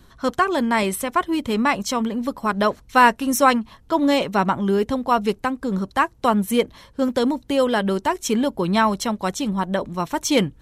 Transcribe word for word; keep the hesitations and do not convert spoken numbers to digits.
Hợp tác lần này sẽ phát huy thế mạnh trong lĩnh vực hoạt động và kinh doanh, công nghệ và mạng lưới thông qua việc tăng cường hợp tác toàn diện, hướng tới mục tiêu là đối tác chiến lược của nhau trong quá trình hoạt động và phát triển.